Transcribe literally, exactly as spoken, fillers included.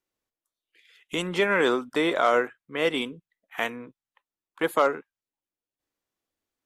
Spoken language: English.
In general they are marine and prefer